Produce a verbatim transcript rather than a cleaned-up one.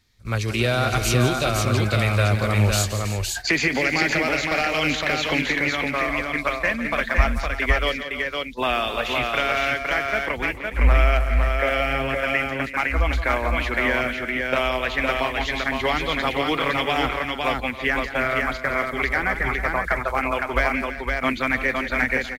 Majoria absoluta a l'Ajuntament de Palamós. Sí, sí, volem acabar d'esperar que es confirmi el cent per cent per acabar de saber la xifra exacta, però avui que la tendència ens marca que la majoria de la gent de Palamós i Sant Joan ha volgut renovar la confiança en Esquerra Republicana, que hem estat al capdavant del govern en aquests